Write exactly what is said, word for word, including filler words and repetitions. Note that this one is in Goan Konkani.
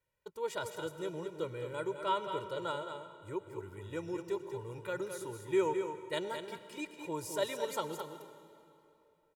तत्वशास्त्रज्ञ म्हूण तमिळनाडू काम करतना ह्यो पुर्विल्ल्यो मुर्त्यो खणून काडून सोदल्यो तेन्ना कितली खोस जाली म्हूण सांगूं तुका.